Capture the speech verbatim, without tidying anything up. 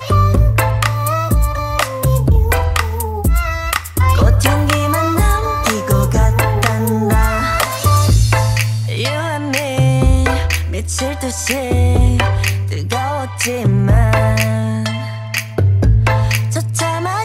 꽃향기만 남기고 갔단다. 유한해 미칠 듯이 뜨거웠지만